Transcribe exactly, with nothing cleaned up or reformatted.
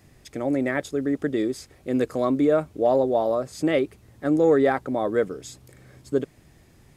which can only naturally reproduce in the Columbia, Walla Walla, Snake, and lower Yakima rivers. So the